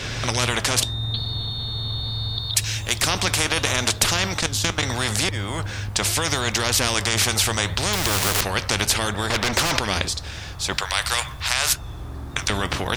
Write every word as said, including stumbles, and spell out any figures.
A letter to customers. A complicated and time-consuming review to further address allegations from a Bloomberg report that its hardware had been compromised. Supermicro has the report.